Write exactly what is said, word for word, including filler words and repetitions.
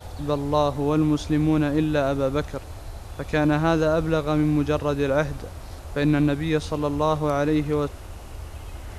الله والمسلمون إلا أبا بكر، فكان هذا أبلغ من مجرد العهد، فإن النبي صلى الله عليه وسلم